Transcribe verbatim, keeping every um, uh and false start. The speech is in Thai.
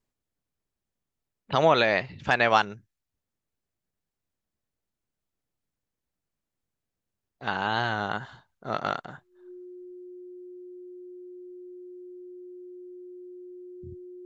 ทั้งหมดเลยภายในวันอ่าเออเออ